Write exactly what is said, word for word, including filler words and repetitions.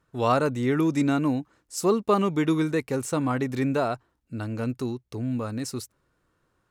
ವಾರದ್ ಏಳೂ ದಿನನೂ ಸ್ವಲ್ಪನೂ ಬಿಡುವಿಲ್ದೇ ಕೆಲ್ಸ ಮಾಡಿದ್ರಿಂದ ನಂಗಂತೂ ತುಂಬಾನೇ ಸುಸ್ತ್.